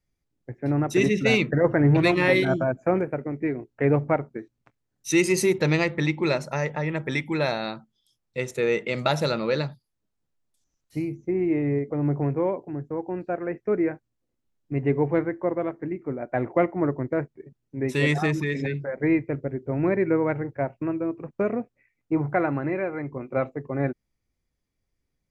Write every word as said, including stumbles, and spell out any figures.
Es una Sí, sí, película. sí. Creo que el mismo También nombre, La hay, razón de estar contigo, que hay dos partes. sí, sí, sí, también hay películas. Hay, hay una película este, de- en base a la novela. Sí, sí, eh, cuando me comenzó, comenzó a contar la historia, me llegó fue el recuerdo a la película, tal cual como lo contaste, de que Sí, sí, ama, sí, tiene el sí. perrito, el perrito muere y luego va reencarnando en otros perros y busca la manera de reencontrarse con él.